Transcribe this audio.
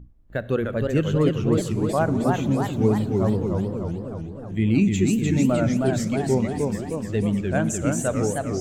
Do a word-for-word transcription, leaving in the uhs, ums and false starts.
который поддерживает восемь пар мощных слоев колонн. Величественный монастырский комплекс, Доминиканский собор.